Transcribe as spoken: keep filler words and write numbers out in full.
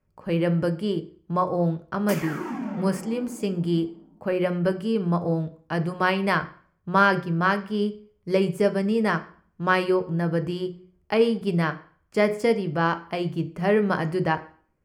ꯈꯣꯏꯔꯝꯕꯒꯤ ꯃꯑꯣꯡ ꯑꯃꯗꯤ ꯃꯨꯁꯂꯤꯝꯁꯤꯡꯒꯤ ꯈꯣꯏꯔꯝꯕꯒꯤ ꯃꯑꯣꯡ ꯑꯗꯨꯃꯥꯏꯅ ꯃꯥꯒꯤ ꯃꯥꯒꯤ ꯂꯩꯖꯕꯅꯤꯅ ꯃꯥꯢꯌꯣꯛꯅꯕꯗꯤ ꯑꯩꯒꯤꯅ ꯆꯠꯆꯔꯤꯕ ꯑꯩꯒꯤ ꯙꯔꯃ ꯑꯗꯨꯗ